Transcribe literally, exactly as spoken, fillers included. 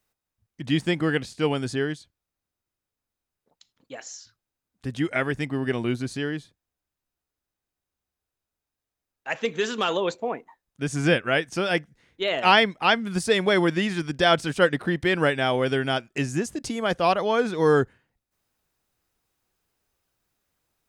Do you think we're going to still win the series? Yes. Did you ever think we were going to lose this series? I think this is my lowest point. This is it, right? So, like, yeah, I'm I'm the same way. Where these are the doubts that are starting to creep in right now. Whether or not is this the team I thought it was, or